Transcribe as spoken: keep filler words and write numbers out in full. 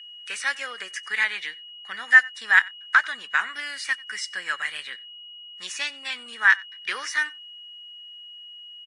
手作業で作られるこの楽器は後にバンブーサックスと呼ばれる。にせんねんには量産